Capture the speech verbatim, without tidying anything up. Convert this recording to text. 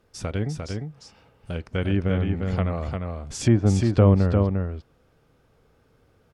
settings, settings, like that like even, even kind of kind of seasoned stoners. stoners